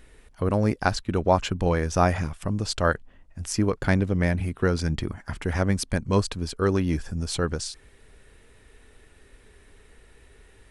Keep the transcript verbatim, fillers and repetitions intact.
I would only ask you to watch a boy as I have from the start and see what kind of a man he grows into after having spent most of his early youth in the service.